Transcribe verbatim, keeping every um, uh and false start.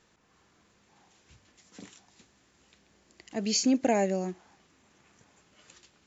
объясни правила